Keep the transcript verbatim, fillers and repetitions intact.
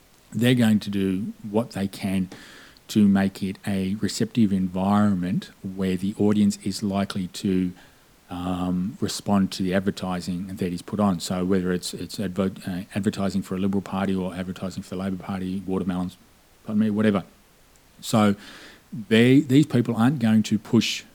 they're going to do what they can to make it a receptive environment where the audience is likely to um, respond to the advertising that is put on. So whether it's it's adver- uh, advertising for a Liberal Party or advertising for the Labor Party, watermelons, pardon me, whatever. So they these people aren't going to push